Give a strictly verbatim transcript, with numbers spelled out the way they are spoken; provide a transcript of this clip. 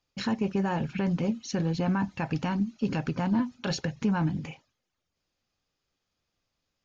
A la pareja que queda al frente se les llama capitán y capitana respectivamente.